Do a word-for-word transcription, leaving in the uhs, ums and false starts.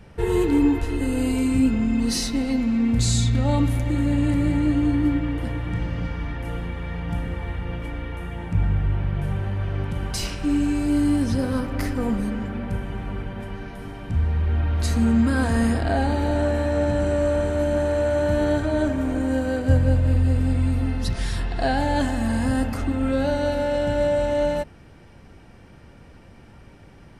In pain, missing something. Tears are coming to my eyes. I cry.